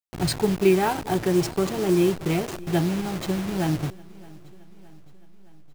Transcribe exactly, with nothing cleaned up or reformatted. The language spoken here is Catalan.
Es complirà el que disposa la Llei tres de mil nou-cents noranta.